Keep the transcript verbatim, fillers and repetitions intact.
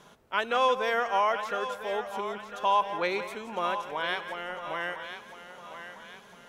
I know there are church folks who talk way too much, wah, wah, wah.